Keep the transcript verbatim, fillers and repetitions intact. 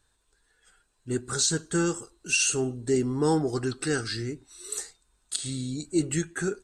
Les précepteurs sont des membres du clergé qui éduquent